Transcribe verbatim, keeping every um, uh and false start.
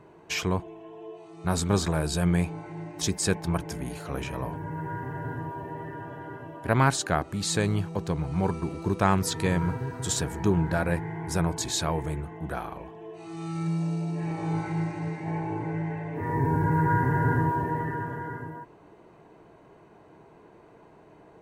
Šlo. Na zmrzlé zemi třicet mrtvých leželo. Kramářská píseň o tom mordu ukrutánském, co se v Dun Dare za noci Saovin udál.